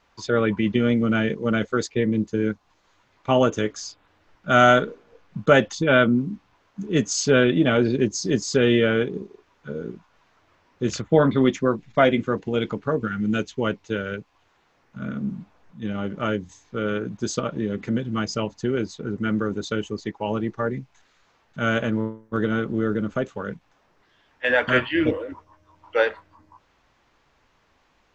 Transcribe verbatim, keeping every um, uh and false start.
necessarily be doing when I when I first came into politics. Uh, but um, it's uh, you know it's it's a uh, uh, it's a form to which we're fighting for a political program, and that's what uh, um, you know I've, I've uh, decided you know committed myself to as, as a member of the Socialist Equality Party, uh, and we're, we're gonna we're gonna fight for it. And uh, could you? But